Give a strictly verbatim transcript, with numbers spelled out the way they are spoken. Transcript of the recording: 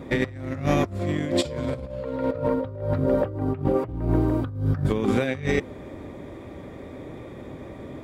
They are our future, though they